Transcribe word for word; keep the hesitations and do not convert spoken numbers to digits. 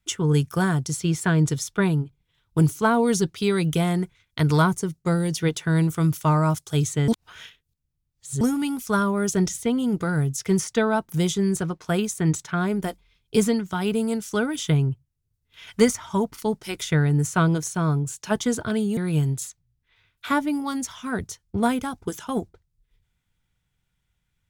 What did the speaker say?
actually glad to see signs of spring, when flowers appear again and lots of birds return from far-off places. Blooming flowers and singing birds can stir up visions of a place and time that is inviting and flourishing. This hopeful picture in the Song of Songs touches on a experience, having one's heart light up with hope.